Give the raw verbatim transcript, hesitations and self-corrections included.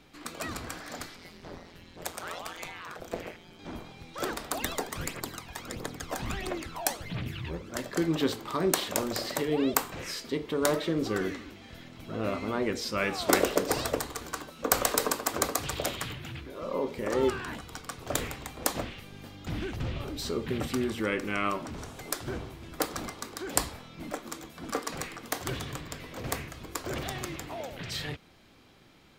I couldn't just punch. I was hitting stick directions, or uh, when I get side switched, it's okay. I'm so confused right now.